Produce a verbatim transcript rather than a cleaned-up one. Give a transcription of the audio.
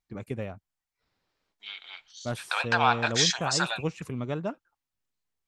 تبقى كده يعني. م- م. طب بس انت ما آه، لو عندكش انت عايز مثلا. تخش في المجال ده،